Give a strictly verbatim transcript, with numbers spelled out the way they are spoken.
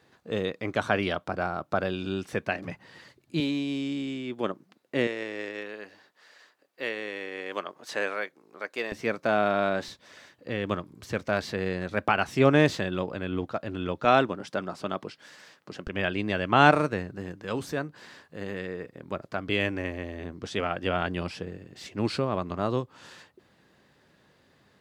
eh, encajaría para, para el Z M. Y bueno, eh, eh, bueno se re- requieren ciertas... Eh, bueno, ciertas eh, reparaciones en, lo, en, el loca, en el local. Bueno, está en una zona pues, pues en primera línea de mar, de, de, de Ocean. Eh, bueno, también eh, pues lleva, lleva años eh, sin uso, abandonado.